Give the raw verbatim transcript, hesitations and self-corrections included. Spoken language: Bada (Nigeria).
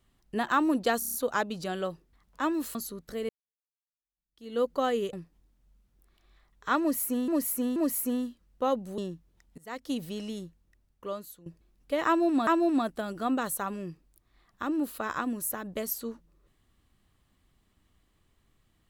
Na amu jas so Abidjan lo, amu fonsu trele kilokoye amu sin amu sin amu sin pobu zaki vili klonsu ke amu amu motan gamba samu amu fa amu sa besu